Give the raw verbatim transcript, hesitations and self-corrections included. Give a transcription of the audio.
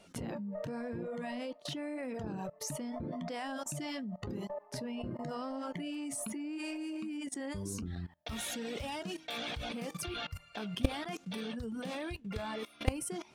Temperature ups and downs in between all these seasons. Uncertainty hits me, organic, doodle Larry, gotta face it.